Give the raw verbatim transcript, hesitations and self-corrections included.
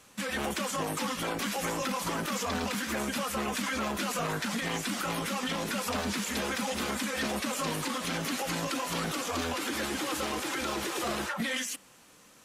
Nie powtarzam, korytarz, wypowiadam na korytarzach. Natychmiast bazar, na który na obrazach. Nie sztuka, to dla mnie obraza. Świadomy wątek, nie powtarzam, korytarz, wypowiadam na korytarzach. Natychmiast bazar, na który na obrazach. Nie